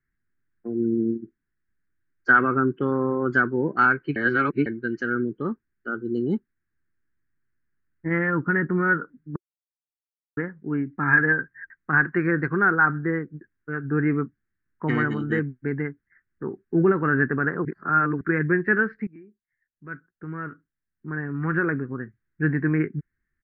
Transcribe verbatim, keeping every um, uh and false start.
উম, চা বাগান তো যাব, আর কি অ্যাডভেঞ্চারের মতো দার্জিলিং এ? হ্যাঁ, ওখানে তোমার ওই পাহাড়ের পাহাড় থেকে দেখো না, লাফ দিয়ে আহ, দড়ি বে- হ্যাঁ কোমরের হ্যাঁ মধ্যে হ্যাঁ। বেঁধে, তো ওগুলো করা যেতে পারে। ও- আহ, একটু অ্যাডভেঞ্চারাস ঠিকই, বাট তোমার মানে মজা লাগবে করে, যদি তুমি